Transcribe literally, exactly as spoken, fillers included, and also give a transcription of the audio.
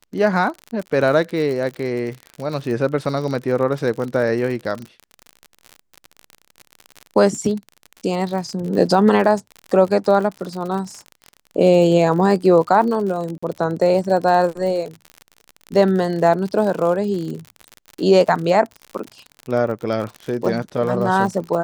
Y ajá, esperar a que, a que, bueno, si esa persona ha cometido errores se dé cuenta de ellos y cambie. Pues sí, tienes razón. De todas maneras, creo que todas las personas eh, llegamos a equivocarnos. Lo importante es tratar de, de enmendar nuestros errores y, y de cambiar, porque Claro, claro, sí, pues tienes toda la más nada razón. se puede